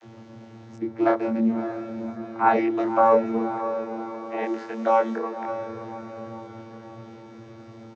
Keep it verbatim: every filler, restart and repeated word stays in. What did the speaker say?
Cicla Avenue, Island Road, and Sandal Road.